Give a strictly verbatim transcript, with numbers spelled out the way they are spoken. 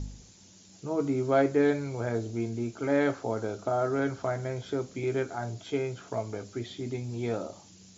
No dividend has been declared for the current financial period, unchanged from the preceding year.